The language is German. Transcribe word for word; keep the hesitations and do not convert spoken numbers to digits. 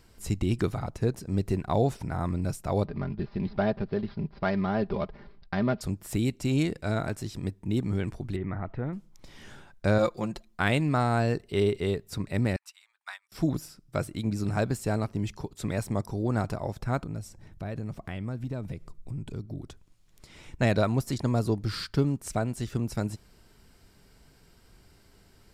C D gewartet mit den Aufnahmen. Das dauert immer ein bisschen. Ich war ja tatsächlich schon zweimal dort. Einmal zum C T, äh, als ich mit Nebenhöhlenprobleme hatte. Äh, und einmal äh, äh, zum M R T mit meinem Fuß, was irgendwie so ein halbes Jahr, nachdem ich ko- zum ersten Mal Corona hatte, auftat. Und das war ja dann auf einmal wieder weg und äh, gut. Naja, da musste ich nochmal so bestimmt zwanzig, fünfundzwanzig